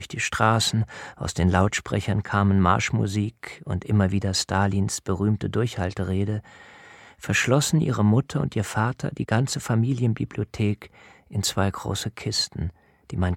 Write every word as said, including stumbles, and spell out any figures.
Durch die Straßen, aus den Lautsprechern kamen Marschmusik und immer wieder Stalins berühmte Durchhalterede, verschlossen ihre Mutter und ihr Vater die ganze Familienbibliothek in zwei große Kisten, die mein